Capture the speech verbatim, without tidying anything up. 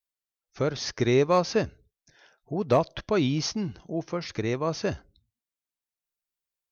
Forskreva seg. Hun datt på isen og forskreva seg.